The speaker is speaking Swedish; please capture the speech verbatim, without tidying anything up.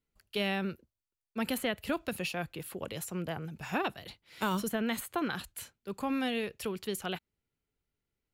Och eh, man kan säga att kroppen försöker få det som den behöver. Ja. Så sen nästa natt, då kommer du troligtvis ha lätt